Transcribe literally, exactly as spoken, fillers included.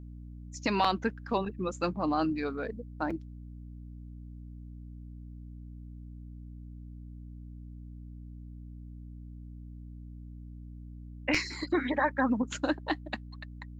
İşte mantık konuşmasın falan diyor böyle sanki. Bir dakika nasıl?